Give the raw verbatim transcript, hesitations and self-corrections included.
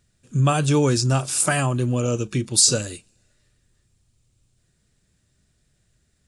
My joy is not found in what other people say.